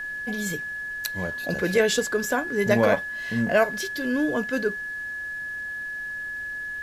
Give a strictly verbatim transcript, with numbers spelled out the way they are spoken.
réalisé. Ouais, on peut fait. dire les choses comme ça, vous êtes d'accord? Ouais. mmh. Alors dites-nous un peu de